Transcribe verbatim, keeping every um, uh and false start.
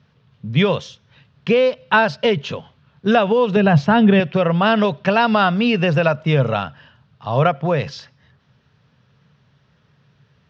Dios, ¿qué has hecho? La voz de la sangre de tu hermano clama a mí desde la tierra. Ahora pues,